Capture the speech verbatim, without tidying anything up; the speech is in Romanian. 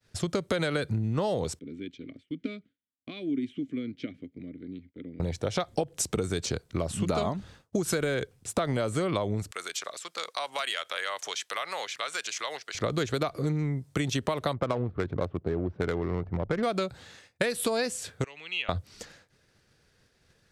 P N L nouăsprezece la sută, AUR îi suflă în ceafă, cum ar veni pe românește așa, optsprezece la sută, da. U S R stagnează la unsprezece la sută, a variat, a fost și pe la nouă, și la zece, și la unsprezece, și la doisprezece, dar în principal cam pe la unsprezece la sută e U S R-ul în ultima perioadă. S O S România